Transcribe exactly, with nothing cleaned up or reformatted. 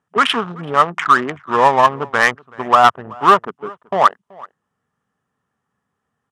Bushes and young trees grow along the banks of the lapping brook at this point.